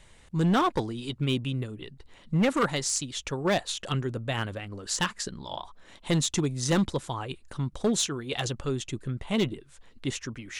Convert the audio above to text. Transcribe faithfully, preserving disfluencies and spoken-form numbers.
Monopoly, it may be noted, never has ceased to rest under the ban of Anglo-Saxon law, hence to exemplify compulsory as opposed to competitive distribution.